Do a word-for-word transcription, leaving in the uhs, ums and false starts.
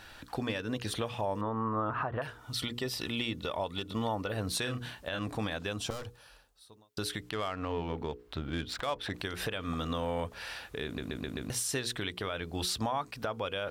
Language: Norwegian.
komedien ikke skulle ha noen herre, skulle ikke lyde, adlyde noen andre hensyn enn komedien selv. Sånn at det skulle ikke være noe godt budskap, skulle ikke fremme noe, det skulle ikke være god smak, det er bare